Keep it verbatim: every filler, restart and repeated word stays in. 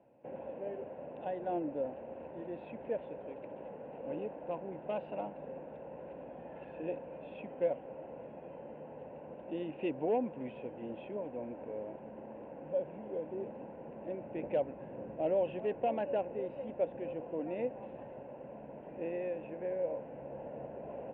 Island, il est super ce truc. Vous voyez par où il passe là? C'est super. Et il fait beau en plus, bien sûr, donc euh, la vue elle est impeccable. Alors je ne vais pas m'attarder ici parce que je connais. Et je vais